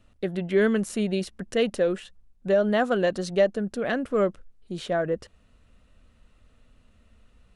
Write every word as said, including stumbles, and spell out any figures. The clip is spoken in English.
"If the Germans see these potatoes, they'll never let us get them to Antwerp," he shouted.